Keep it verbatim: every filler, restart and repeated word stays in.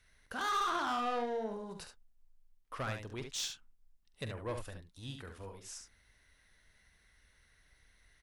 "Gold!" cried the witch, in a rough and eager voice.